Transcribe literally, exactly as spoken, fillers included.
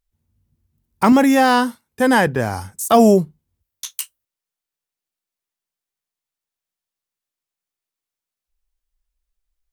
Amarya tana da tsawo.